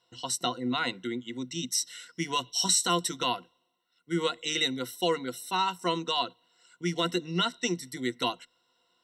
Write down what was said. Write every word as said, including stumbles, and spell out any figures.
hostile in mind, doing evil deeds. We were hostile to God. We were alien, we were foreign, we were far from God. We wanted nothing to do with God.